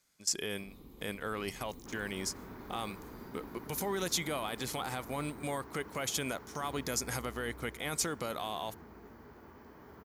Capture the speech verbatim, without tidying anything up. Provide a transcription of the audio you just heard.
in in early health journeys. Um, but before we let you go, I just want to have one more quick question that probably doesn't have a very quick answer, but I'll